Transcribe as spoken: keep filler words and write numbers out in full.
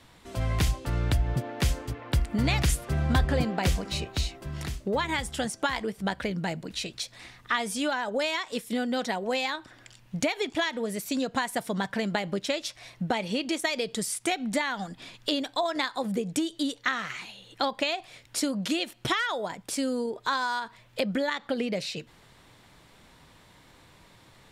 Next, McLean Bible Church. What has transpired with McLean Bible Church? As you are aware, if you're not aware, David Platt was a senior pastor for McLean Bible Church, but he decided to step down in honor of the D E I, okay, to give power to uh, a black leadership.